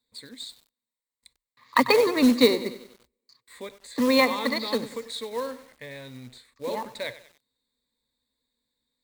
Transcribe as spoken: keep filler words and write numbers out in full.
Answers? I think we really did. Foot Three on, expeditions. non-foot sore, and well yeah. protected.